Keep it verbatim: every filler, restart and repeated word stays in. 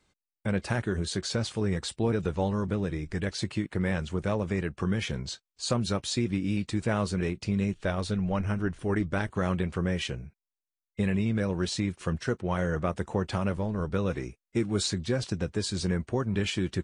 An attacker who successfully exploited the vulnerability could execute commands with elevated permissions, sums up C V E twenty eighteen eight one forty background information. In an email received from Tripwire about the Cortana vulnerability, it was suggested that this is an important issue to